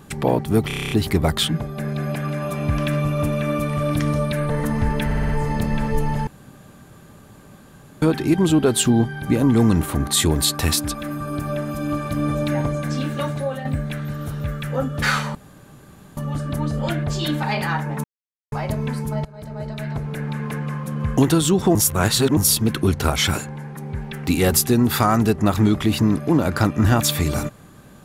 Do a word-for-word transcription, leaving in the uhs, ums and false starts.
Sport wirklich gewachsen? Gehört ebenso dazu wie ein Lungenfunktionstest. Ganz tief Luft holen und pusten, pusten und tief einatmen. Weiter pusten, weiter, weiter, weiter, weiter. Untersuchungsweise mit Ultraschall. Die Ärztin fahndet nach möglichen unerkannten Herzfehlern.